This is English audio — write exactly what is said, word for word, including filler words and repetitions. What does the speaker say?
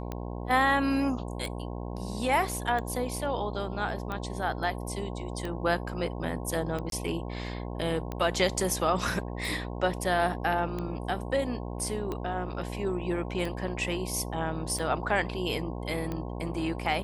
Um, yes, I'd say so, although not as much as I'd like to due to work commitments and obviously uh, budget as well. But uh, um, I've been to um, a few European countries. Um, so I'm currently in, in, in the U K.